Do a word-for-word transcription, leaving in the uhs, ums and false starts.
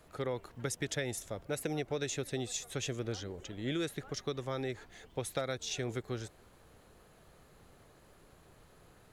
krok bezpieczeństwa. Następnie podejść i ocenić, co się wydarzyło, czyli ilu jest tych poszkodowanych, postarać się wykorzystać